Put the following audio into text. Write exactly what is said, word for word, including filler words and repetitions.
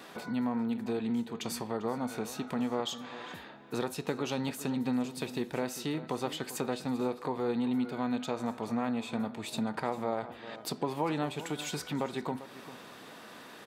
Nie mam nigdy limitu czasowego na sesji, ponieważ z racji tego, że nie chcę nigdy narzucać tej presji, bo zawsze chcę dać ten dodatkowy, nielimitowany czas na poznanie się, na pójście na kawę, co pozwoli nam się czuć wszystkim bardziej komfortowo.